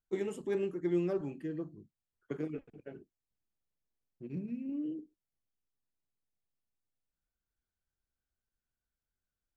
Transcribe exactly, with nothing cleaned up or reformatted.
Yo no supe nunca que vi un álbum, qué loco. Mm,